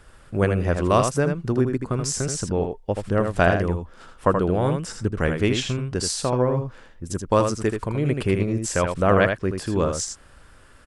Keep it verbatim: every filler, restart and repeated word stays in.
When we have lost them, do we become sensible of their value? For the want, the privation, the sorrow is the positive communicating itself directly to us.